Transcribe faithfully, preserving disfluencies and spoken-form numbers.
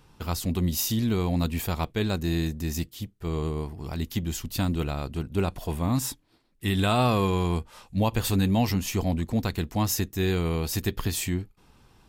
À son domicile, on a dû faire appel à des, des équipes, euh, à l'équipe de soutien de la, de, de la province. Et là, euh, moi personnellement, je me suis rendu compte à quel point c'était, euh, c'était précieux.